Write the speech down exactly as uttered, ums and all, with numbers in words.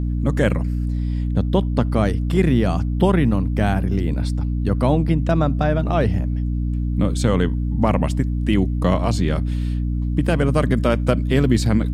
No kerro. No totta kai kirjaa Torinon kääriliinasta, joka onkin tämän päivän aiheemme. No se oli varmasti tiukkaa asiaa. Pitää vielä tarkentaa, että Elvishän